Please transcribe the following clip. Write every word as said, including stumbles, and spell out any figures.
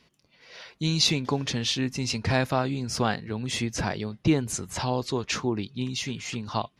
音讯工程师进行开发运算，容许采用电子操作处理音讯讯号。